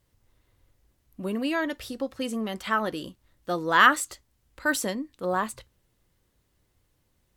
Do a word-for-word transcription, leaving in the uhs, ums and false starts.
When we are in a people-pleasing mentality, the last person, the last